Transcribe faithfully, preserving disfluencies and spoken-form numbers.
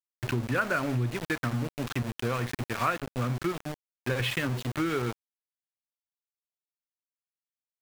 plutôt bien, ben on me dit vous êtes un bon contributeur, et cetera. Et donc on va un peu vous lâcher un petit peu